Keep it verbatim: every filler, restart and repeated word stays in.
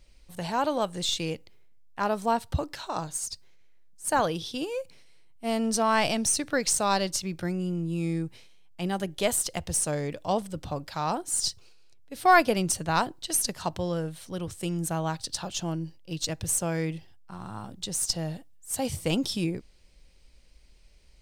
the How to Love the Shit Out of Life podcast. Sally here, and I am super excited to be bringing you another guest episode of the podcast. Before I get into that, just a couple of little things I like to touch on each episode, uh, just to say thank you.